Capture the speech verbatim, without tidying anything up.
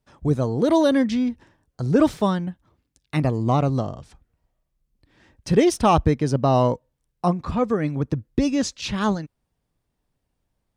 with a little energy, a little fun, and a lot of love. Today's topic is about uncovering what the biggest challenge